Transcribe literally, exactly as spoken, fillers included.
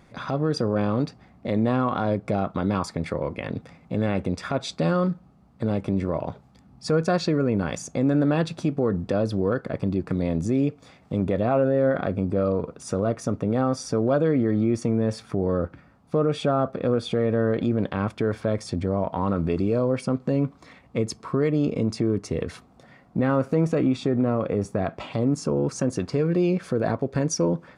hovers around, and now I've got my mouse control again. And then I can touch down and I can draw. So it's actually really nice. And then the Magic Keyboard does work. I can do Command Z and get out of there. I can go select something else. So whether you're using this for Photoshop, Illustrator, even After Effects to draw on a video or something, it's pretty intuitive. Now the things that you should know is that pencil sensitivity for the Apple Pencil,